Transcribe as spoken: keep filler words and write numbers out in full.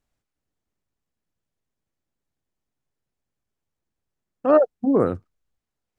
Ah, cool.